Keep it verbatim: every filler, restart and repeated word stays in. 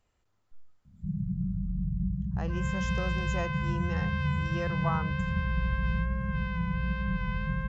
алиса что означает имя ерванд